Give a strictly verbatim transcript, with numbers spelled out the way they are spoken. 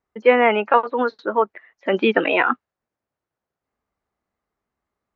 时间呢？你高中的时候成绩怎么样？